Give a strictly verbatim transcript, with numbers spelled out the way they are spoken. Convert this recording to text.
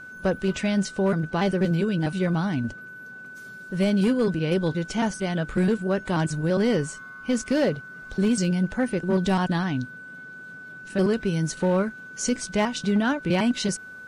but be transformed by the renewing of your mind. Then you will be able to test and approve what God's will is, His good, pleasing and perfect will. nine. Philippians four, six. Do not be anxious,